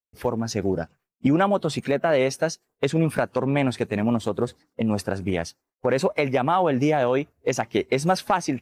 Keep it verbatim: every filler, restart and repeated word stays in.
de forma segura. Y una motocicleta de estas es un infractor menos que tenemos nosotros en nuestras vías. Por eso el llamado el día de hoy es a que es más fácil